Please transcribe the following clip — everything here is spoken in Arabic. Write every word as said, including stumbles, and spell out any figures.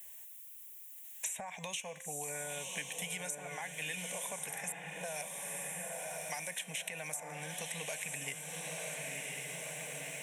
الساعة حداشر وبتيجي مثلا معاك بالليل متأخر، بتحس انت ما عندكش مشكلة مثلا ان انت تطلب اكل بالليل.